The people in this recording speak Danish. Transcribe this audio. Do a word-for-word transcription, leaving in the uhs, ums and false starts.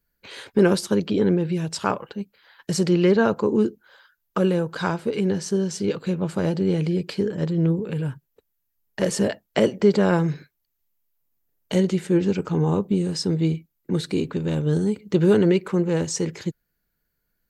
Men også strategierne med, at vi har travlt. Ikke? Altså det er lettere at gå ud og lave kaffe, end at sidde og sige, okay, hvorfor er det, jeg lige er ked af det nu? Eller, altså alt det, der, alle de følelser, der kommer op i os, som vi måske ikke vil være med. Ikke? Det behøver nemlig ikke kun være selvkritik.